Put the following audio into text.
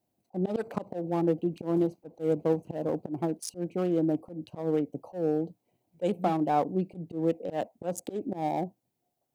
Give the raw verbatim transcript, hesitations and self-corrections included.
Another couple wanted to join us, but they had both had open heart surgery and they couldn't tolerate the cold. They found out we could do it at Westgate Mall.